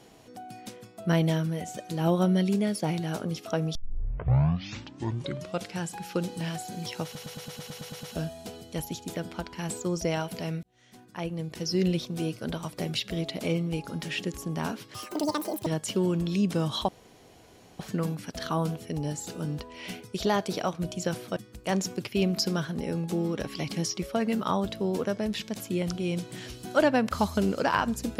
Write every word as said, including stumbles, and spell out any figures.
Mein Name ist Laura Marlina Seiler und ich freue mich, dass du den Podcast gefunden hast, und ich hoffe, dass sich dieser Podcast so sehr auf deinem eigenen persönlichen Weg und auch auf deinem spirituellen Weg unterstützen darf und du hier ganz viel Inspiration, Liebe, Hoffnung, Vertrauen findest. Und ich lade dich auch mit dieser Folge ganz bequem zu machen irgendwo, oder vielleicht hörst du die Folge im Auto oder beim Spazierengehen oder beim Kochen oder abends im Bett.